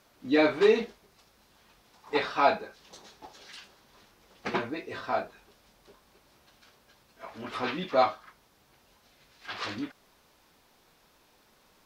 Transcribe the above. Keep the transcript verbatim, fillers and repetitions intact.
Yavé Echad. Yavé Echad. On traduit par, on traduit